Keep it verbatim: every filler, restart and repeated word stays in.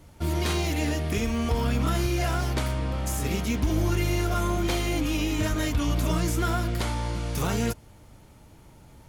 В мире ты мой маяк, среди бури волнений я найду твой знак, твоя